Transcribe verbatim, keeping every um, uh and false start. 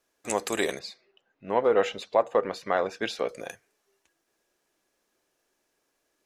No turienes. Novērošanas platforma Smailis virsotnē.